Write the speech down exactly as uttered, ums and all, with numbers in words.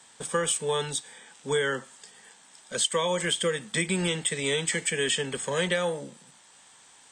The first ones where astrologers started digging into the ancient tradition to find out